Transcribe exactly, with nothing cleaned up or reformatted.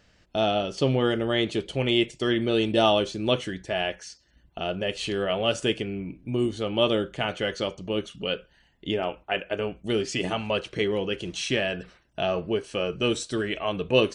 uh, somewhere in the range of twenty-eight to thirty million dollars in luxury tax uh, next year, unless they can move some other contracts off the books. But, you know, I, I don't really see how much payroll they can shed uh, with uh, those three on the books.